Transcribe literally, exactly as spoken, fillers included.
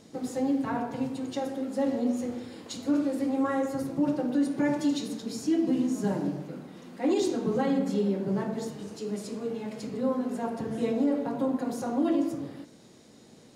Там санитар, третий участвует в зорнице, четвертый занимается спортом. То есть практически все были заняты. Конечно, была идея, была перспектива. Сегодня октябренок, завтра пионер, потом комсомолец.